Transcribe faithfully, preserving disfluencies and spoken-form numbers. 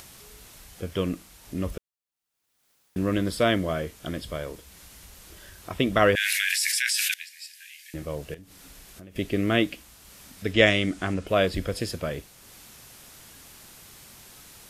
They've done nothing. Running the same way, and it's failed. I think Barry has made a success of the businesses that he's been involved in, and if he can make the game and the players who participate